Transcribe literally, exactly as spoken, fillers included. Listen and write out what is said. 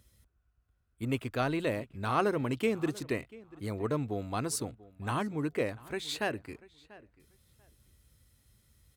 இன்னிக்கு காலைல நாலரை மணிக்கே எந்திரிச்சுட்டேன், என் உடம்பும் மனசும் நாள் முழுக்க ஃப்ரெஷ்ஷா இருக்கு.